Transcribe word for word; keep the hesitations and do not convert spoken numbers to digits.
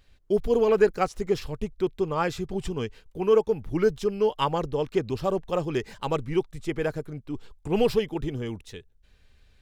ওপরওয়ালাদের কাছ থেকে সঠিক তথ্য না এসে পৌঁছনোয় কোনওরকম ভুলের জন্য আমার দলকে দোষারোপ করা হলে আমার বিরক্তি চেপে রাখা কিন্তু ক্রমশই কঠিন হয়ে উঠছে।